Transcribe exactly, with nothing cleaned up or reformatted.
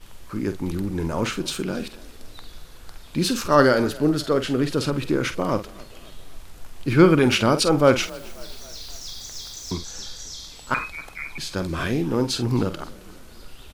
Evakuierten Juden in Auschwitz vielleicht? Diese Frage eines bundesdeutschen Richters habe ich dir erspart. Ich höre den Staatsanwalt sch... achtzehnter Mai neunzehnhundertacht.